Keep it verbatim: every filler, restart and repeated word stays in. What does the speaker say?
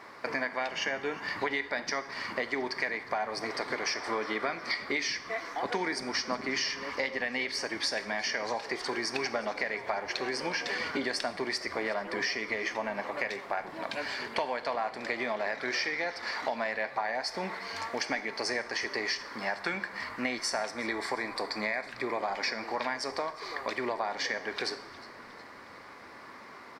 Városerdőn, vagy éppen csak egy jót kerékpározni itt a Körösök völgyében, és a turizmusnak is egyre népszerűbb szegmense az aktív turizmus, benne a kerékpáros turizmus, így aztán turisztikai jelentősége is van ennek a kerékpárútnak. Tavaly találtunk egy olyan lehetőséget, amelyre pályáztunk, most megjött az értesítést, nyertünk, négyszáz millió forintot nyert Gyulaváros önkormányzata a Gyula-Városerdő között.